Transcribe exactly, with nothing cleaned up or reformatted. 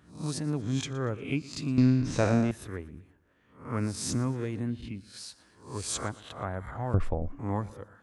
It was in the winter of eighteen seventy-three, when the snow-laden peaks were swept by a powerful norther.